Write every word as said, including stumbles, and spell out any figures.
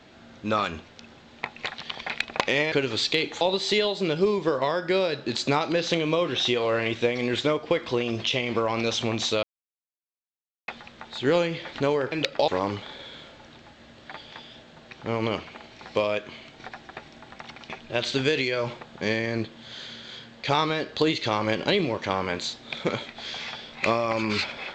None. And could have escaped. All the seals in the Hoover are good. It's not missing a motor seal or anything, and there's no quick clean chamber on this one, so it's really nowhere to all from. I don't know, but that's the video. And comment, please comment. I need more comments. um.